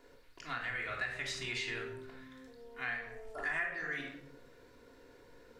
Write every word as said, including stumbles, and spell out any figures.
Come on, there we go. That fixed the issue. Alright, I had to read